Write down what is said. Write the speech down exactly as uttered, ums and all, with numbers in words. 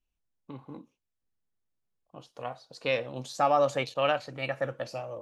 Ujú. Ostras, es que un sábado seis horas se tiene que hacer pesado.